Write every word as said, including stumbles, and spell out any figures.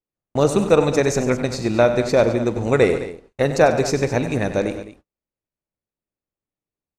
महसूल कर्मचारी संघटनेचे जिल्हाध्यक्ष अरविंद घोंगडे यांच्या अध्यक्षतेखाली घेण्यात आली।